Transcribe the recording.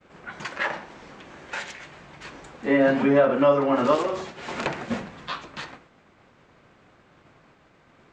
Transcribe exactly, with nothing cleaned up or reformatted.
And we have another one of those.